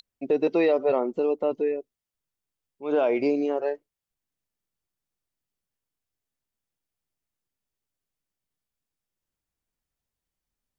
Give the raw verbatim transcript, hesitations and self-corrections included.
दे दे तो या फिर आंसर बता दो यार। मुझे आइडिया ही नहीं आ रहा है।